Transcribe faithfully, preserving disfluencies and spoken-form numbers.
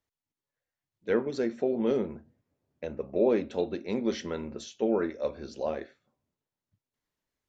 There was a full moon, and the boy told the Englishman the story of his life.